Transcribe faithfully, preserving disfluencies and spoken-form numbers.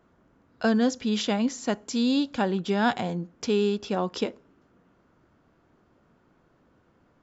Ernest P Shanks Siti Khalijah and Tay Teow Kiat